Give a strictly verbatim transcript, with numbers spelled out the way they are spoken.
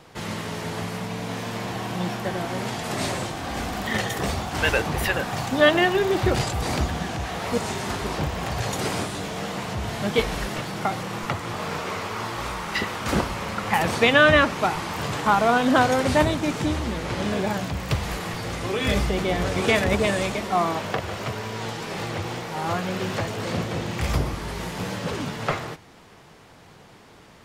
Merak sana. Ya, ni ni ni. Okey. හැපෙනවනේ අප්පා. හරවන හරවන තැන එකක් ඉන්නේ. ඔන්න ගහන්න. ඔරේ. ඒක යනවා. ඒක යනවා. ඒක යනවා. ඒක ආ. ආ නේ